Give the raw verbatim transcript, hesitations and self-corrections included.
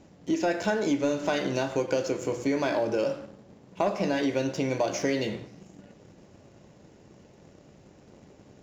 If I can't even find enough workers to fulfill my order, how can I even think about training?